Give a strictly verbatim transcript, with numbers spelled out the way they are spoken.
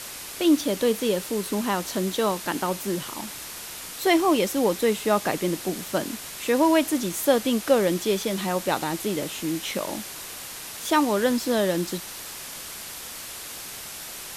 并且对自己的付出还有成就感到自豪。最后也是我最需要改变的部分，学会为自己设定个人界限，还有表达自己的需求。像我认识的人之